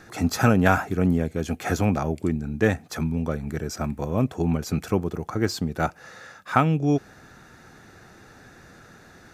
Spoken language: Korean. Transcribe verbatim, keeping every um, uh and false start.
괜찮으냐 이런 이야기가 좀 계속 나오고 있는데 전문가 연결해서 한번 도움 말씀 들어보도록 하겠습니다. 한국